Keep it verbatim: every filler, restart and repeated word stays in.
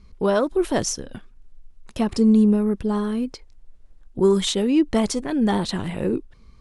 "Well, Professor," Captain Nemo replied, "we'll show you better than that, I hope."